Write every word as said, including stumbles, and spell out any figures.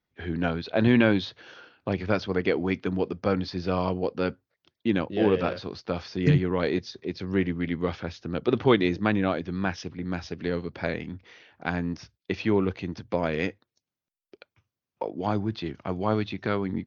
who knows? And who knows, like if that's where they get weak, then what the bonuses are, what the, you know, yeah, all of yeah. that sort of stuff. So yeah, you're right. It's it's a really, really rough estimate. But the point is, Man United are massively, massively overpaying. And if you're looking to buy it, why would you? Why would you go and you